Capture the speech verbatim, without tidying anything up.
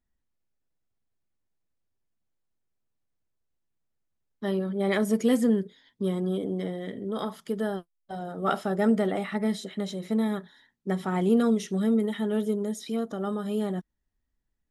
ايوه، يعني قصدك لازم يعني ن- نقف كده آه، وقفة جامدة لأي حاجة ش- احنا شايفينها نافعة لينا، ومش مهم ان احنا نرضي الناس فيها طالما هي